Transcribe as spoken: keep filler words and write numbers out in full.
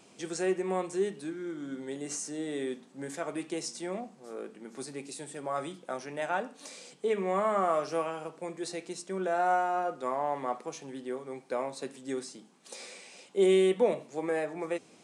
Je vous avais demandé de me laisser, de me faire des questions, euh, de me poser des questions sur ma vie en général. Et moi, j'aurai répondu à ces questions-là dans ma prochaine vidéo, donc dans cette vidéo-ci. Et bon, vous m'avez...